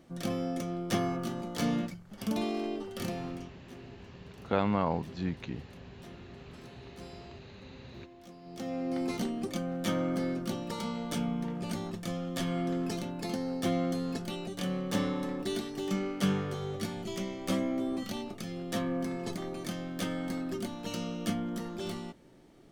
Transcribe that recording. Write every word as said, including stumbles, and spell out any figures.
Канал Дикий.